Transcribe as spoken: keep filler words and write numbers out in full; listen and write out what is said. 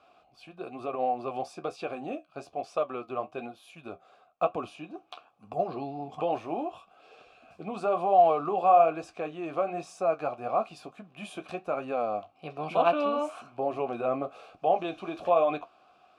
Sud. Nous, allons, nous avons Sébastien Régnier, responsable de l'antenne Sud à Pôle Sud. Bonjour. Bonjour. Nous avons Laura Lescaillé et Vanessa Gardera qui s'occupent du secrétariat. Et bonjour, bonjour à tous. Bonjour mesdames. Bon, bien tous les trois, on est